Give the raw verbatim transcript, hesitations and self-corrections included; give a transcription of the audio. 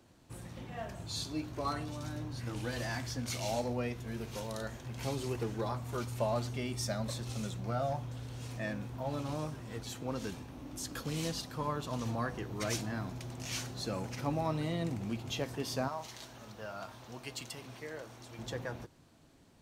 Sleek body lines, the red accents all the way through the car. It comes with a Rockford Fosgate sound system as well. And all in all, it's one of the cleanest cars on the market right now. So come on in, we can check this out, and uh, we'll get you taken care of so we can check out the